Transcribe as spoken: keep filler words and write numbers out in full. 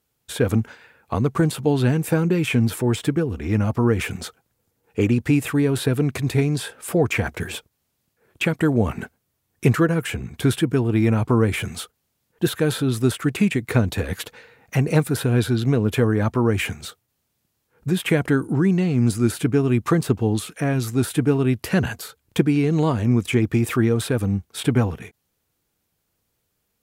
seven. On the principles and foundations for stability in operations. A D P three oh seven contains four chapters. Chapter one, Introduction to Stability in Operations, discusses the strategic context and emphasizes military operations. This chapter renames the stability principles as the stability tenets to be in line with J P three oh seven stability.